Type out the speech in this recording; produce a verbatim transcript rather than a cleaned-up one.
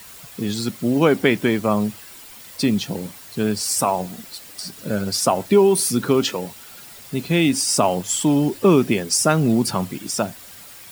也就是不会被对方进球，就是少呃少丢十颗球，你可以少输 二点三五 场比赛。